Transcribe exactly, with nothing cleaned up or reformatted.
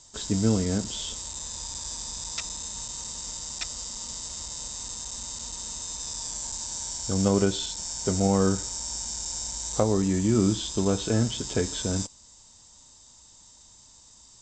sixty milliamps. You'll notice the more power you use, the less amps it takes in.